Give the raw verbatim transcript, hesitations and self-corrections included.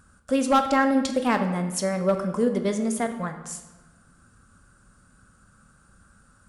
Please walk down into the cabin then, sir, and we'll conclude the business at once.